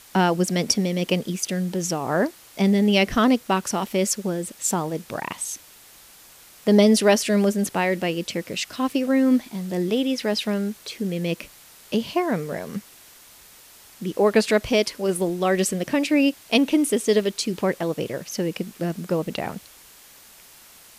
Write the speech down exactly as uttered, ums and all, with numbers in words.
uh, was meant to mimic an Eastern bazaar. And then the iconic box office was solid brass. The men's restroom was inspired by a Turkish coffee room, and the ladies' restroom to mimic a harem room. The orchestra pit was the largest in the country and consisted of a two-part elevator, so it could um, go up and down.